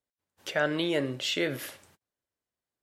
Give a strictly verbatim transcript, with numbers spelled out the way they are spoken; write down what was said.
Kanintjiv